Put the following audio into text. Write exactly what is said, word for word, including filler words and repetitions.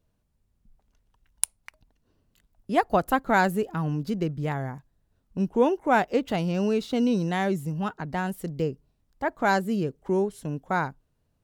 Yɛkɔ takraze ahomgye da biara. Nkuro-nkuro a atwa yɛn ho ahyia no nyinaa zi ho adanse dɛ takraze yɛ kuro soronko a